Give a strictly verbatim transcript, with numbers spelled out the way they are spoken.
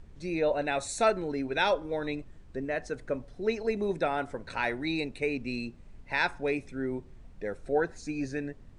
deal, and now suddenly, without warning, the Nets have completely moved on from Kyrie and K D halfway through their fourth season